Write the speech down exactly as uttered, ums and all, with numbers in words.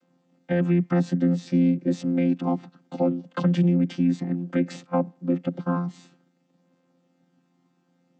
Every presidency is made of con continuities and breaks up with the past.